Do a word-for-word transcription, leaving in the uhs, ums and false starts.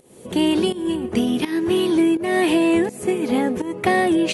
के लिए तेरा मिलना है उस रब का